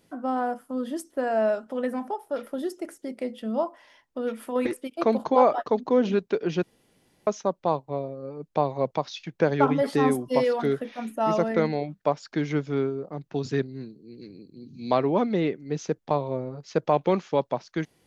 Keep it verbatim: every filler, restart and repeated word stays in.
Bah, faut juste, euh, pour les enfants, faut, faut juste expliquer, tu vois. Faut, faut Et expliquer comme pourquoi, quoi, par comme quoi exemple, je te, je te pas ça par, euh, par, par par supériorité ou méchanceté parce ou un que, truc comme ça, ouais. exactement, parce que je veux imposer m- m- ma loi, mais, mais c'est par, euh, c'est par bonne foi, parce que